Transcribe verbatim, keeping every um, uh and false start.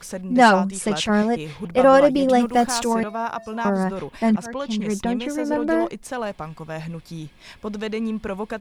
No, said Charlotte. It ought to be like that story. Or, uh, and Don't you remember?